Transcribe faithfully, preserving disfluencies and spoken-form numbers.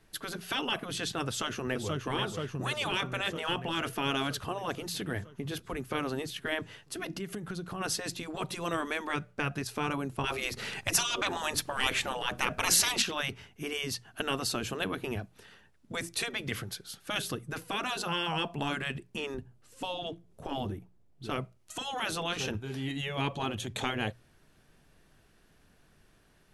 because it felt like it was just another social network, social right? Network. Social when you open it and you upload a photo, it's kind of like Instagram. You're just putting photos on Instagram. It's a bit different because it kind of says to you, what do you want to remember about this photo in five years? It's a little bit more inspirational like that, but essentially it is another social networking app with two big differences. Firstly, the photos are uploaded in full quality, so full resolution. So you, you upload it to Kodak.